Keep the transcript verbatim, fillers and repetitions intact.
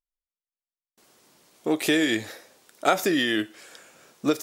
Okay, after you lift